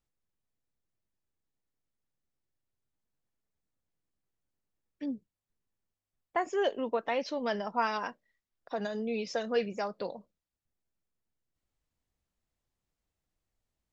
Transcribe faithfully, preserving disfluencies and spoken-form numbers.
嗯，但是如果带出门的话，可能女生会比较多。